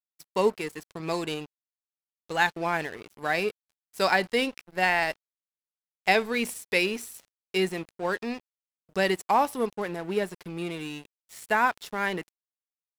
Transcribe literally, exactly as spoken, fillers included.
focus is promoting Black wineries, right? So I think that every space is important, but it's also important that we as a community stop trying to